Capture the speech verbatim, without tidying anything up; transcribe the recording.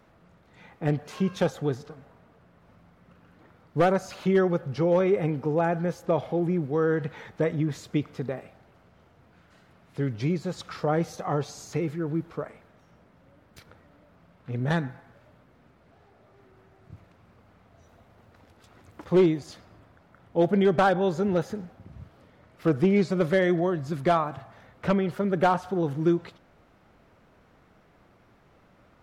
and teach us wisdom. Let us hear with joy and gladness the holy word that you speak today. Through Jesus Christ, our Savior, we pray. Amen. Please, open your Bibles and listen, for these are the very words of God coming from the Gospel of Luke.